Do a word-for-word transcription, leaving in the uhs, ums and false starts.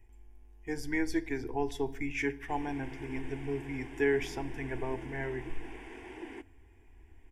His music is also featured prominently in the movie There's Something About Mary.